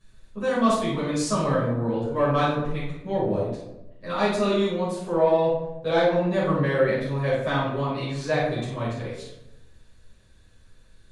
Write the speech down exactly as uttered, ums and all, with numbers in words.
But there must be women somewhere in the world who are neither pink nor white, and I tell you once for all that I will never marry until I have found one exactly to my taste.